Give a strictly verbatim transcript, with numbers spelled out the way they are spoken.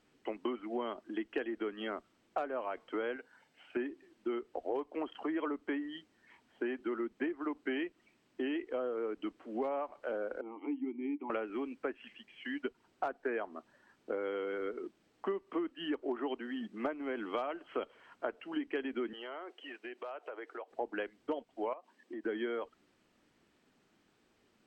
dont besoin les Calédoniens à l'heure actuelle, c'est de reconstruire le pays, c'est de le développer et euh, de pouvoir euh, rayonner dans la zone Pacifique Sud à terme. Euh, que peut dire aujourd'hui Manuel Valls à tous les Calédoniens qui se débattent avec leurs problèmes d'emploi? Et d'ailleurs,